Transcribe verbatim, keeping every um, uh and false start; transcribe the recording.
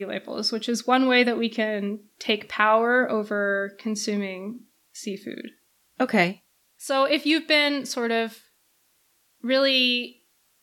labels, which is one way that we can take power over consuming seafood. Okay. So if you've been sort of really